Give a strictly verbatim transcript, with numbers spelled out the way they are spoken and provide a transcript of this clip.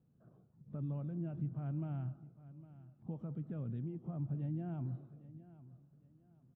ตลอดระยะที่ผ่านมาพวกข้าพเจ้าได้มีความพยายาม